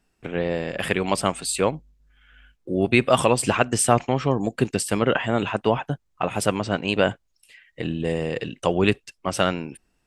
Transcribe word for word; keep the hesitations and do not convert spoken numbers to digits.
آه، اخر يوم مثلا في الصيام، وبيبقى خلاص لحد الساعه اتناشر، ممكن تستمر احيانا لحد واحده على حسب مثلا ايه بقى. ال- ال- طولت مثلا